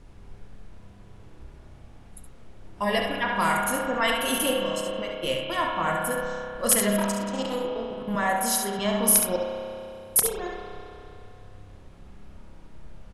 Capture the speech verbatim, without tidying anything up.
Olha, põe à parte, também, e quem gosta, como é que é? Põe à parte, ou seja, faz uma deslinha com cebola. Sim,